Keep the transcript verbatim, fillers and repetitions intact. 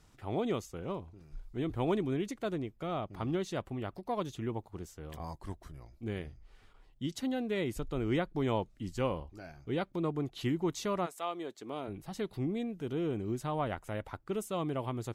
병원이었어요. 음. 왜냐면 병원이 문을 일찍 닫으니까 음. 밤 열 시에 아프면 약국 가가지고 진료받고 그랬어요. 아, 그렇군요. 네. 이천 년대에 있었던 의학분업이죠. 네. 의학분업은 길고 치열한 싸움이었지만 사실 국민들은 의사와 약사의 밥그릇 싸움이라고 하면서